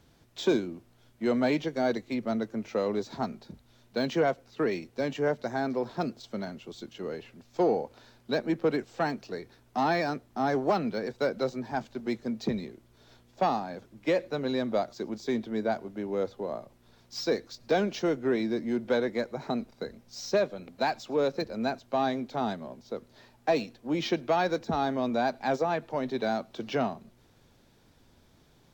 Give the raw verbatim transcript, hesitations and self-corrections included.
Two, your major guy to keep under control is Hunt. Don't you have, three, don't you have to handle Hunt's financial situation? Four, let me put it frankly, I, I wonder if that doesn't have to be continued. Five, get the million bucks. It would seem to me that would be worthwhile. Six, don't you agree that you'd better get the Hunt thing? Seven, that's worth it, and that's buying time on. So, eight, we should buy the time on that, as I pointed out to John.